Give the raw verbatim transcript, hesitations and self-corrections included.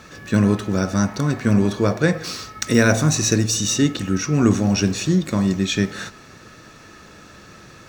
puis on le retrouve à vingt ans, et puis on le retrouve après. Et à la fin, c'est Salif Cissé qui le joue, on le voit en jeune fille quand il est chez...